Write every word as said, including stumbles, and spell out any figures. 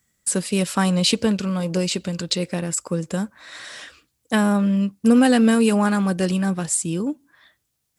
să fie faine și pentru noi doi și pentru cei care ascultă. Um, numele meu e Oana Mădălina Vasiu